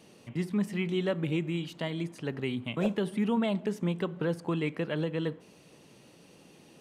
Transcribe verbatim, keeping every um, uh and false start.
जिसमें श्रीलीला बेहद ही स्टाइलिश लग रही हैं। वहीं तस्वीरों में एक्ट्रेस मेकअप ब्रश को लेकर अलग अलग